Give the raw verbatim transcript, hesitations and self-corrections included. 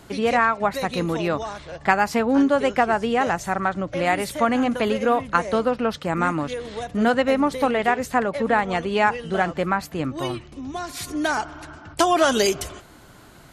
diera agua hasta que murió. Cada segundo de cada día las armas nucleares ponen en peligro a todos los que amamos. No debemos tolerar esta locura, añadía, durante más tiempo.